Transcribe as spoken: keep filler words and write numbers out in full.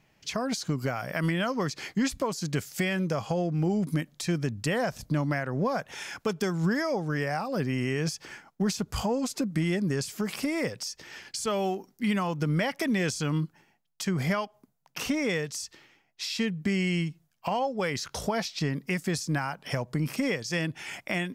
charter school guy. I mean, in other words, you're supposed to defend the whole movement to the death, no matter what. But the real reality is we're supposed to be in this for kids. So, you know, the mechanism to help kids should be always question if it's not helping kids. And and